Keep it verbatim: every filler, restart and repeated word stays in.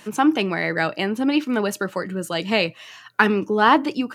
something where I wrote, and somebody from the Whisper Forge was like, hey, I'm glad that you